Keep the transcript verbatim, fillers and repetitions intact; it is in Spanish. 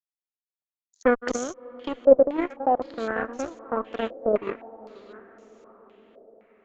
Sabes que podría estar sonando otra serie.